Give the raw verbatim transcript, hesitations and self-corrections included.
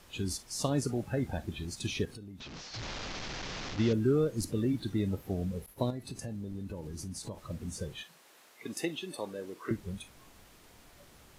such as sizable pay packages to shift allegiance. The allure is believed to be in the form of five to ten million dollars in stock compensation, contingent on their recruitment